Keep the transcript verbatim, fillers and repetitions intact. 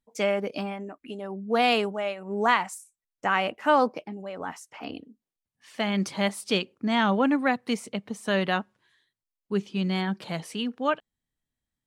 did in, you know, way, way less Diet Coke and way less pain. Fantastic. Now, I want to wrap this episode up with you now, Cassie. What